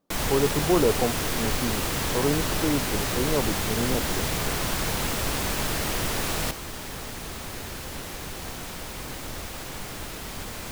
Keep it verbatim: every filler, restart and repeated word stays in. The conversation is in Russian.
Входят и более комплексные физики, которые не состоят на своими обычными методами.